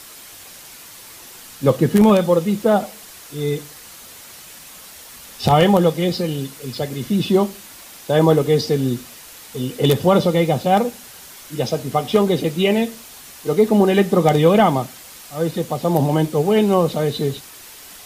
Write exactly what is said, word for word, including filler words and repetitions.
Los que fuimos deportistas eh, sabemos lo que es el, el sacrificio, sabemos lo que es el, el, el esfuerzo que hay que hacer y la satisfacción que se tiene, pero que es como un electrocardiograma. A veces pasamos momentos buenos, a veces